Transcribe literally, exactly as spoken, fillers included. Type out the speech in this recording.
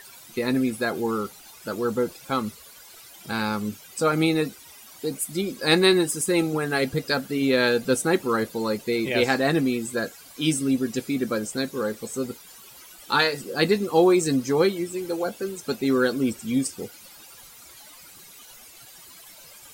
the enemies that were that were about to come. Um, so I mean, it it's deep, and then it's the same when I picked up the uh, the sniper rifle. Like they, yes. they had enemies that easily were defeated by the sniper rifle. So the, I I didn't always enjoy using the weapons, but they were at least useful.